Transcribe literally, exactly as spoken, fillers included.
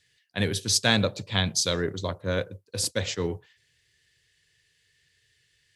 and it was for Stand Up to Cancer. It was like a, a special.